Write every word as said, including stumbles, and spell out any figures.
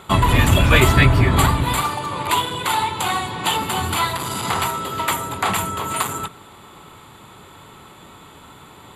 Okay, please, thank you.